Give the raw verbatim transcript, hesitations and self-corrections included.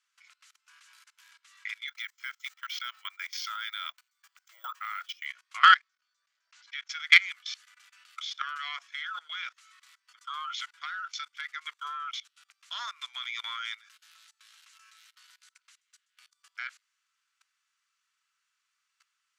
And you get fifty percent when they sign up for OddsJam. All right, let's get to the games. We'll start off here with the Brewers and Pirates. I'm taking the Brewers on the money line at